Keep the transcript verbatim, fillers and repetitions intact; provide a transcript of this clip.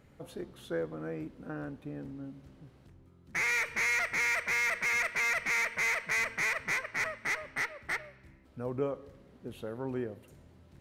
Six, seven, eight, nine, ten. No duck that's ever lived.